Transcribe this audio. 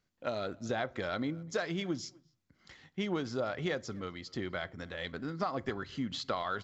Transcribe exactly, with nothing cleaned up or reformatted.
uh, Zabka. I mean, he was he was uh, he had some movies too back in the day, but it's not like they were huge stars.